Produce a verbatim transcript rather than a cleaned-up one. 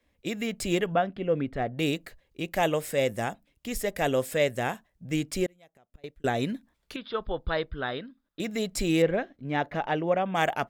Idhi tir bang' kilomita adek, ikalo fedha. Kisekalo fedha, dhi tir nyaka pipeline. Kichopo pipeline, idhi tir nyaka aluora mar